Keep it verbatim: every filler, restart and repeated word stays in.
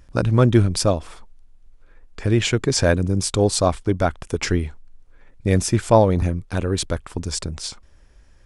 Let him undo himself." Teddy shook his head and then stole softly back to the tree, Nancy following him at a respectful distance.